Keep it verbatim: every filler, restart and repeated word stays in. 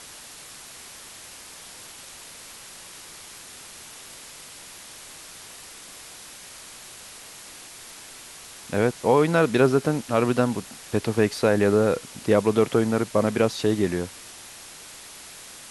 Evet, o oyunlar biraz zaten harbiden bu Path of Exile ya da Diablo dört oyunları bana biraz şey geliyor.